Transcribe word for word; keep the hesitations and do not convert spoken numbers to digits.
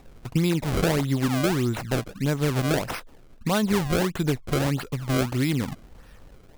It means to say you will lose, but nevertheless, mind your way to the terms of the agreement.